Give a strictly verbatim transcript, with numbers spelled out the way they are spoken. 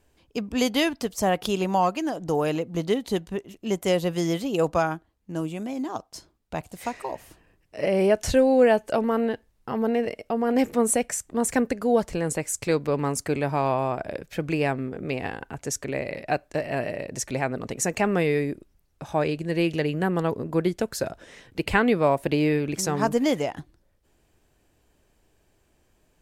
Blir du typ så här kill i magen då? Eller blir du typ lite revirig och bara, no you may not, back the fuck off? Jag tror att om man, om man, är, om man är på en sex... Man ska inte gå till en sexklubb om man skulle ha problem med att det skulle, att, äh, det skulle hända någonting. Sen kan man ju ha egna regler innan man går dit också. Det kan ju vara, för det är ju liksom... Hade ni det?